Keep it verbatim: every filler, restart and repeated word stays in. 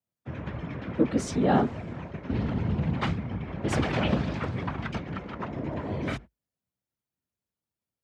Lucas hier ist okay.